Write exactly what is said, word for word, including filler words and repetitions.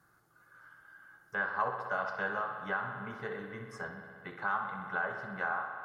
Der Hauptdarsteller Jan Michael Vincent bekam im gleichen Jahr